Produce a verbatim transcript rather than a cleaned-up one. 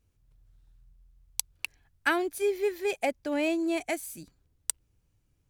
Aŋuti vivi etɔ̃e nye esi.